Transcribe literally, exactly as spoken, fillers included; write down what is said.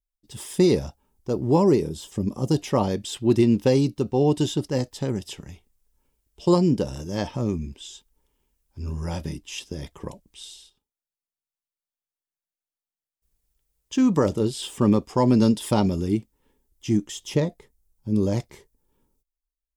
to fear that warriors from other tribes would invade the borders of their territory, plunder their homes, and ravage their crops. Two brothers from a prominent family, Dukes Czech and Lech,